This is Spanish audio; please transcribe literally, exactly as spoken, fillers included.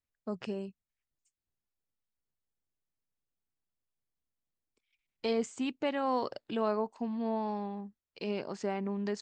Ok. Eh, sí, pero lo hago como, eh, o sea, en un